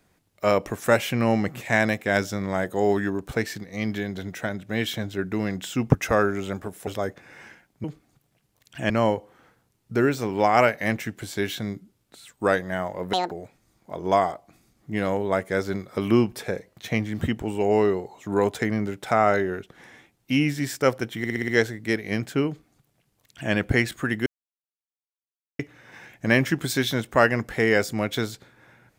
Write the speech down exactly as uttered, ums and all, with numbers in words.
a professional mechanic, as in like, oh, you're replacing engines and transmissions or doing superchargers and performance. Like, I know there is a lot of entry positions right now available, a lot, you know, like as in a lube tech, changing people's oils, rotating their tires, easy stuff that you guys can get into, and it pays pretty good. An entry position is probably going to pay as much as